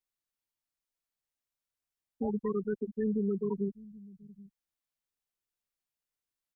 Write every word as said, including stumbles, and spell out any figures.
Надо поработать деньги на дорогу.